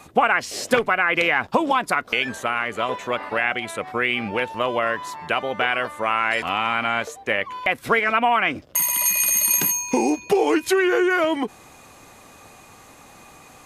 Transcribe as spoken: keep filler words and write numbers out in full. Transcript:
What a stupid idea! Who wants a king-size Ultra Krabby Supreme with the works, double batter fries on a stick at three in the morning? Oh boy, three A M